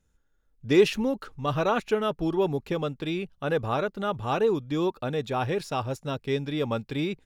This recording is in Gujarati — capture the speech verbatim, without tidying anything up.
દેશમુખ મહારાષ્ટ્રના પૂર્વ મુખ્યમંત્રી અને ભારતના ભારે ઉદ્યોગ અને જાહેર સાહસના કેન્દ્રીય મંત્રી